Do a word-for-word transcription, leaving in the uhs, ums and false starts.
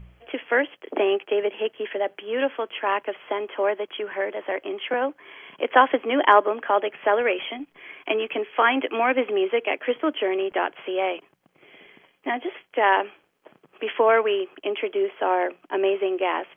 To first thank David Hickey for that beautiful track of Centaur that you heard as our intro. It's off his new album called Acceleration, and you can find more of his music at crystal journey dot c a. Now, just uh, before we introduce our amazing guest,